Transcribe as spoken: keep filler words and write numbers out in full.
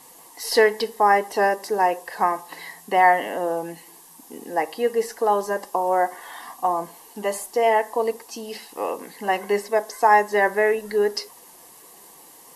certified, like uh, they're um, like Yogis Closet or um, Vestiaire Collective, um, like these websites. They are very good.